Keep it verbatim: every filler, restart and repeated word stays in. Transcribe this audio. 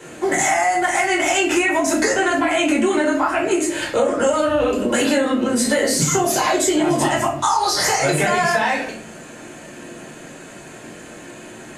En, en in één keer, want we kunnen het maar één keer doen en dat mag er niet een beetje soft uitzien. Je moet even alles geven. Wat ik zei?